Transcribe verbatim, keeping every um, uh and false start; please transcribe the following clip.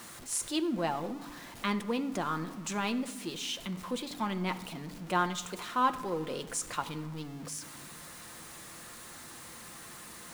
Skim well, and when done, drain the fish and put it on a napkin garnished with hard-boiled eggs cut in rings.